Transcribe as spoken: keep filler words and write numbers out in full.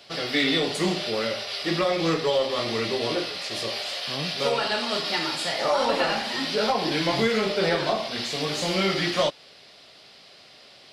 En vilja att tro på det. Ibland går det bra, ibland går det dåligt. Så. Ja. Tålamod kan man säga. Ja, det handlar ju, man går ju runt en hel natt liksom. Och det som nu vi pratar